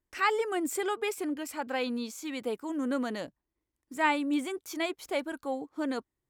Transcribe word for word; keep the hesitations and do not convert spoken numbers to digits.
खालि मोनसेल' बेसेन गोसाद्रायनि सिबिथाइखौ नुनो मोनो, जाय मिजिं थिनाय फिथायफोरखौ होनो